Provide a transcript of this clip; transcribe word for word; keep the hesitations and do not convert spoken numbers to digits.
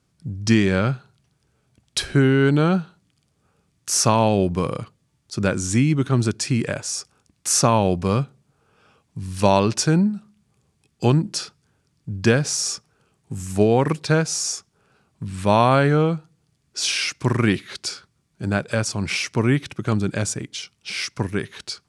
dir, Töne, Zauber. So that Z becomes a T S. Zauber, walten und des Wortes, weil spricht. And that S on spricht becomes an S H. Spricht.